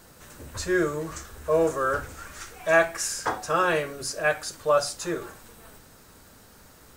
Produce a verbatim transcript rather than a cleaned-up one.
two over x times x plus two.